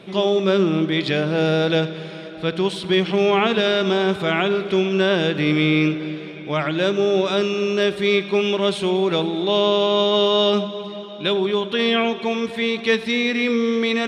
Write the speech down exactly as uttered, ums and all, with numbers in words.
قوما بجهالة فتصبحوا على ما فعلتم نادمين. واعلموا أن فيكم رسول الله لو يطيعكم في كثير من